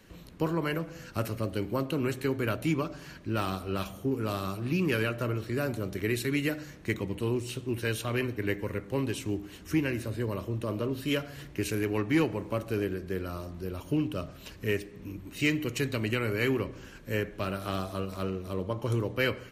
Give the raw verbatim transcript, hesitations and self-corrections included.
Por lo menos hasta tanto en cuanto no esté operativa la, la, la línea de alta velocidad entre Antequera y Sevilla, que como todos ustedes saben que le corresponde su finalización a la Junta de Andalucía, que se devolvió por parte de, de, la, de la Junta eh, ciento ochenta millones de euros eh, para, a, a, a los bancos europeos